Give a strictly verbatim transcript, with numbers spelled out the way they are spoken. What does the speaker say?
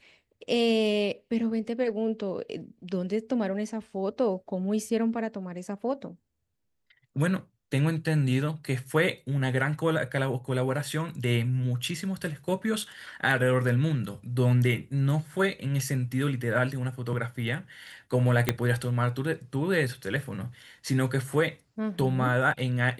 Eh, pero ven, te pregunto, eh, ¿dónde tomaron esa foto? ¿Cómo hicieron para tomar esa foto? Bueno, tengo entendido que fue una gran cola- cala- colaboración de muchísimos telescopios alrededor del mundo, donde no fue en el sentido literal de una fotografía como la que podrías tomar tú de, tú de tu teléfono, sino que fue Ajá. tomada en, a-